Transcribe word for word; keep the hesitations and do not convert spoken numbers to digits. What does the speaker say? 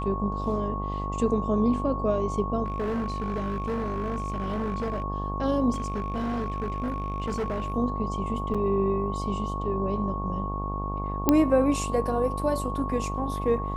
je te comprends, heu, je te comprends mille fois, quoi et c'est pas un problème de solidarité, nin-nin-nin, ça sert à rien de me dire: «Ah mais ça se fait pas et tout et tout». Je sais pas, je pense que c'est juste, heu, c'est juste, heu, ouais, normal. Oui, bah, oui, je suis d'accord avec toi, surtout que je pense que